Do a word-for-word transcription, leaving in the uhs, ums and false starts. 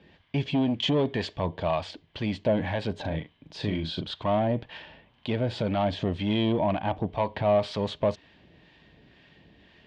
If you enjoyed this podcast, please don't hesitate to subscribe, give us a nice review on Apple Podcasts or Spotify.